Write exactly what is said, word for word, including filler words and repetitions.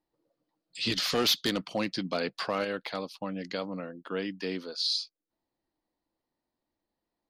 He had first been appointed by prior California Governor Gray Davis.